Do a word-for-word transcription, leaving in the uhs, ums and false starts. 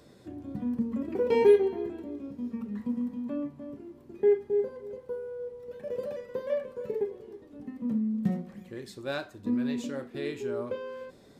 Okay, so that to diminish arpeggio,